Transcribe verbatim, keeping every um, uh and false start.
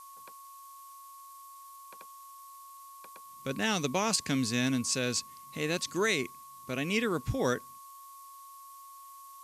But now the boss comes in and says, hey, that's great, but I need a report.